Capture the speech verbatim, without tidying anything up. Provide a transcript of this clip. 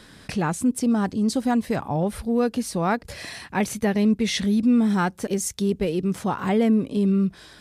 Klassenzimmer hat insofern für Aufruhr gesorgt, als sie darin beschrieben hat, es gebe eben vor allem im